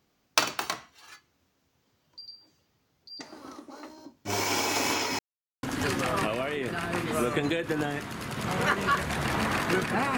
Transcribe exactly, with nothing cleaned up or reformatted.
How are you? Looking good tonight.